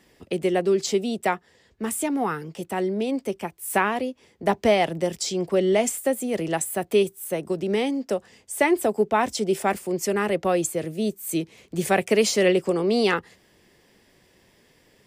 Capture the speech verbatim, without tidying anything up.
e della dolce vita, ma siamo anche talmente cazzari da perderci in quell'estasi, rilassatezza e godimento senza occuparci di far funzionare poi i servizi, di far crescere l'economia.